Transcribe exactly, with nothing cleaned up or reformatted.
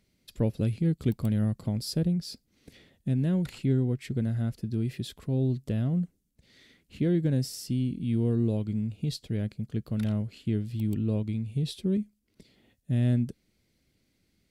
This profile here, click on your account settings. And now here, what you're gonna have to do, if you scroll down, here you're gonna see your login history. I can click on now here, view login history. And